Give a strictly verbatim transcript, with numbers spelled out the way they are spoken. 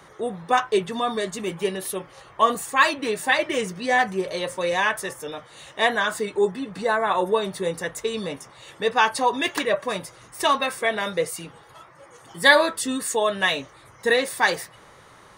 uba ejuma meji medie so on Friday Fridays bia de for your artist no and afi obi biara or into entertainment me pa make it a point say on be friend number c zero two four nine three five